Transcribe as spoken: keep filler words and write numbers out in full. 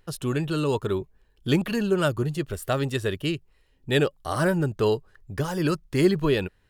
స్టూడెంట్లలో ఒకరు లింక్డ్ఇన్లో నా గురించి ప్రస్తావించేసరికి నేను ఆనందంతో గాలిలో తేలిపోయాను.